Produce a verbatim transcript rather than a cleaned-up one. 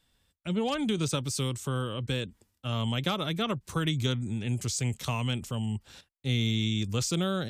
I've been wanting to do this episode for a bit. Um, I got I got a pretty good and interesting comment from a listener,